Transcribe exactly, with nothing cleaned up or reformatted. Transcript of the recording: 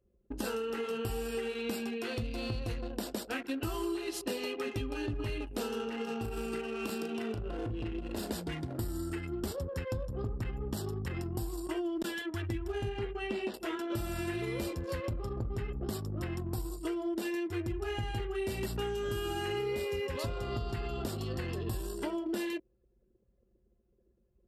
I can only stay with you when we fight. Oh man, with you when we fight. Oh man, with you when we fight. Oh man.